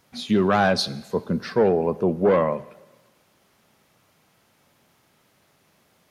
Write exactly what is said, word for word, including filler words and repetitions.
Urizen for control of the world.